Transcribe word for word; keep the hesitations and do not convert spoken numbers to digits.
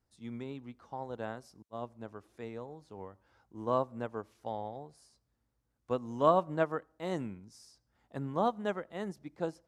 So you may recall it as love never fails or love never falls. But love never ends. And love never ends because